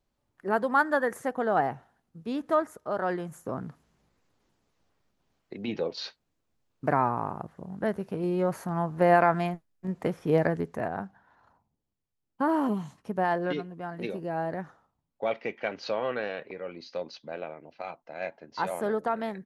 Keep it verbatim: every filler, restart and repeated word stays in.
La domanda del secolo è: Beatles o Rolling Stone? I Beatles. Bravo, vedi che io sono veramente fiera di te. Ah, che bello, non Sì, dobbiamo dico, litigare. qualche canzone i Rolling Stones bella l'hanno fatta, eh, attenzione. non è- Assolutamente